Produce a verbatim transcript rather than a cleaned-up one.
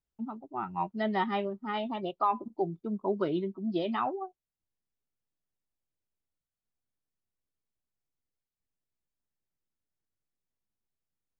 cũng không có quá ngọt, nên là hai hai hai mẹ con cũng cùng chung khẩu vị nên cũng dễ nấu á.